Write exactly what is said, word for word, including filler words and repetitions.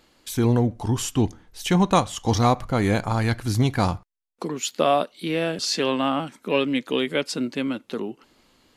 silnou krustu. Z čeho ta skořápka je a jak vzniká? Krusta je silná kolem několika centimetrů.